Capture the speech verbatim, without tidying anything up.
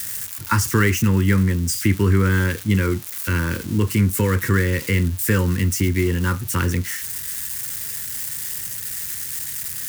aspirational young'uns, people who are, you know, uh, looking for a career in film, in T V, and in advertising.